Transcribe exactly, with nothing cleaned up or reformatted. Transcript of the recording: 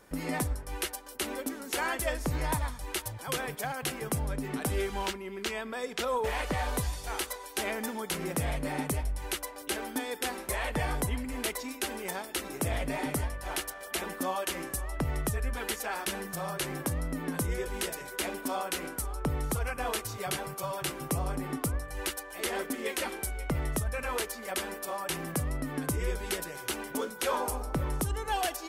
Yeah, you do Sundays, yeah. Now I can't hear more. I did more than me near my toe. And no dear, you may be even in the cheese in your heart. I'm calling. Said the baby, I'm calling. I hear you, I'm calling. So that I will see I'm calling, calling. Hey, I'll be a guy. So that I will see I'm calling. I hear you, one joke. So that I will see